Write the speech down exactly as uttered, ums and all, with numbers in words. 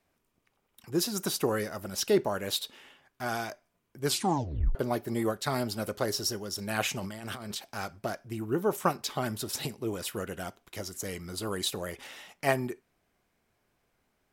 This is the story of an escape artist. Uh, this happened like the New York Times and other places. It was a national manhunt, uh, but the Riverfront Times of Saint Louis wrote it up because it's a Missouri story. And